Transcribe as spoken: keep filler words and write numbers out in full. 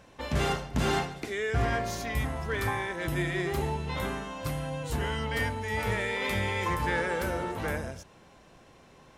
Isn't she pretty? Truly the angel's best.